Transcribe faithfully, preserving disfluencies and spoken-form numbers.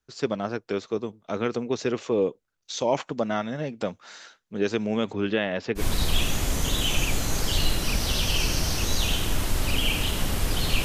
उससे बना सकते हो उसको तुम, अगर तुमको सिर्फ सॉफ्ट बनाने ना एकदम, जैसे मुंह में घुल जाए ऐसे।